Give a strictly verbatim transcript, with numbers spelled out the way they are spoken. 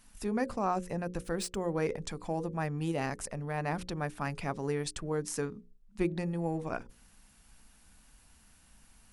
threw my cloth in at the first doorway and took hold of my meat axe and ran after my fine cavaliers towards the Vigna Nuova.